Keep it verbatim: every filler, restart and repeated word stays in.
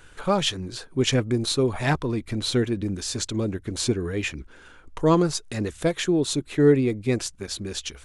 Cautions, which have been so happily concerted in the system under consideration, promise an effectual security against this mischief.